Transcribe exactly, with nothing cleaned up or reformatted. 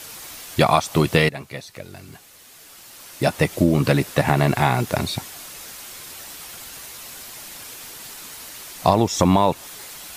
ja astui teidän keskellenne, ja te kuuntelitte hänen ääntänsä. Alussa Malt